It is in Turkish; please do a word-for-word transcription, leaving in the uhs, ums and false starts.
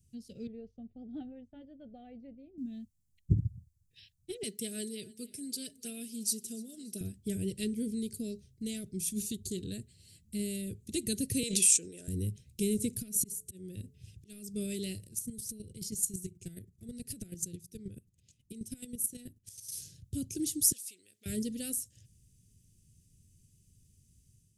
ölüyorsun falan böyle. Sence de dahice değil mi? Evet yani bakınca dahici tamam da yani Andrew Niccol ne yapmış bu fikirle? Ee, bir de Gattaca'yı düşün yani. Genetik kas sistemi, biraz böyle sınıfsal eşitsizlikler ama ne kadar zarif değil mi? In Time ise patlamış mısır filmi. Bence biraz